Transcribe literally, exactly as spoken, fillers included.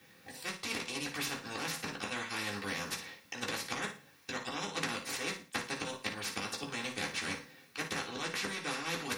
fifty to eighty percent less than other high-end brands. And the best part? They're all about safe, ethical, and responsible manufacturing. Get that luxury vibe with